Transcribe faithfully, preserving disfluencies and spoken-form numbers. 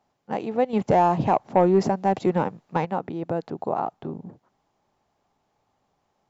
Like even if there are help for you, sometimes you not might not be able to go out to